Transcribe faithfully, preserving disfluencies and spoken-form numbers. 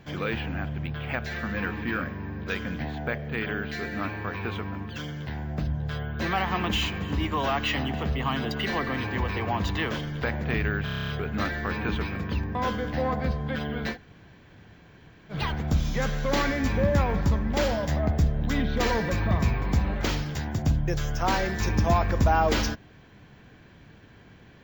population have to be kept from interfering. They can be spectators, but not participants. No matter how much legal action you put behind this, people are going to do what they want to do. Spectators, but not participants. All before this victory get thrown in jail some more, but we shall overcome. It's time to talk about